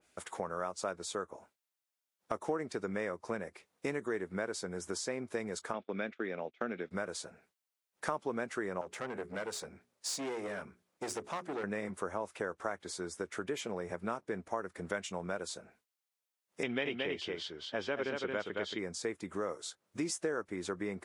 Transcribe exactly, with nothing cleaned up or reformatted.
left corner outside the circle. According to the Mayo Clinic, integrative medicine is the same thing as complementary and alternative medicine. Complementary and alternative medicine, C A M, is the popular name for healthcare practices that traditionally have not been part of conventional medicine. In many, In many cases, cases, as evidence, as evidence of efficacy and safety grows, these therapies are being